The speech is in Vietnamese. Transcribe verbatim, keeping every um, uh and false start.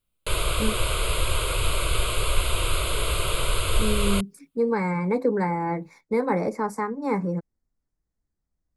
Ừm, nhưng mà nói chung là nếu mà để so sánh nha thì